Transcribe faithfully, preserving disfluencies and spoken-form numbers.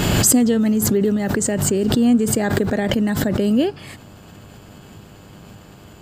हैं जो मैंने इस वीडियो में आपके साथ शेयर किए हैं, जिससे आपके पराठे ना फटेंगे।